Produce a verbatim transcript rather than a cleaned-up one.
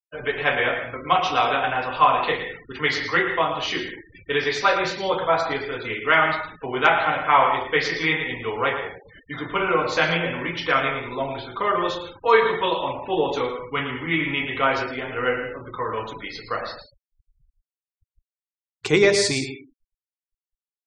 a bit heavier, but much louder and has a harder kick, which makes it great fun to shoot. It is a slightly smaller capacity of thirty-eight rounds, but with that kind of power, it's basically an indoor rifle. You can put it on semi and reach down even as long as the corridors, or you can pull it on full auto when you really need the guys at the end of the corridor to be suppressed. K S C